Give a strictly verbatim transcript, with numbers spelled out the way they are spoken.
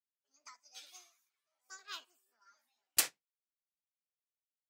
可能导致人身伤害致死亡。